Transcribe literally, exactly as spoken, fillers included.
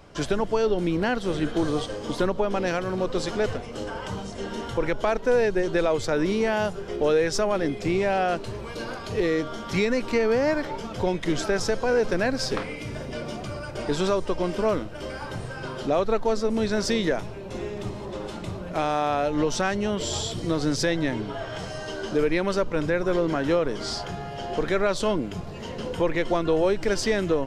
Si usted no puede dominar sus impulsos, usted no puede manejar una motocicleta. Porque parte de, de, de la osadía o de esa valentía eh, tiene que ver con que usted sepa detenerse. Eso es autocontrol. La otra cosa es muy sencilla. Uh, los años nos enseñan. Deberíamos aprender de los mayores. ¿Por qué razón? Porque cuando voy creciendo,